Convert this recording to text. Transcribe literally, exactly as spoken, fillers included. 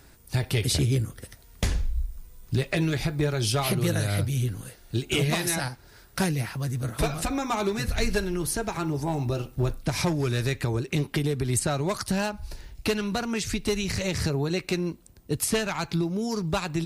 هكيك شيء هينو كده لأنه يحب يرجع يحب له يحب يهينه الإهانة. قال يا حبادي بالرحمة. فما معلومات أيضا أنه سبعة نوفمبر والتحول هذاك والانقلاب اللي صار وقتها كان مبرمج في تاريخ آخر، ولكن تسارعت الأمور بعد